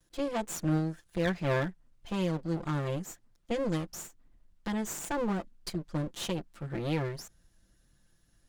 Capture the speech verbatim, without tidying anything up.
She had smooth, fair hair, pale blue eyes, thin lips, and a somewhat too plump shape for her years.